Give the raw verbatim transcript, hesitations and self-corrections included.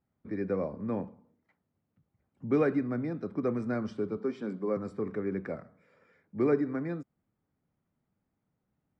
передавал. Но был один момент, откуда мы знаем, что эта точность была настолько велика. Был один момент,